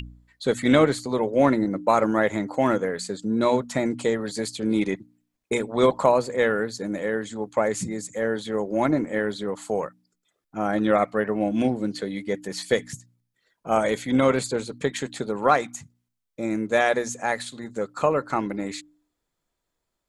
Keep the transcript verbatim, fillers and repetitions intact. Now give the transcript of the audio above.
So if you notice the little warning in the bottom right-hand corner there, it says no ten K resistor needed. It will cause errors, and the errors you will probably see is error zero one and error zero four. Uh, and your operator won't move until you get this fixed. Uh, if you notice, there's a picture to the right, and that is actually the color combination